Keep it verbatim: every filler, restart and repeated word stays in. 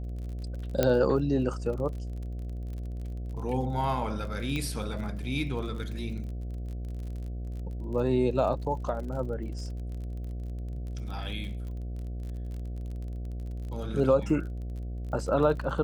آآ قُل لي الاختيارات. روما والّا باريس والّا مدريد والّا برلين؟ والله لأ، أتوقع إنها باريس. لعيب. قُل لي دلوقتي طيب. أسألك آخر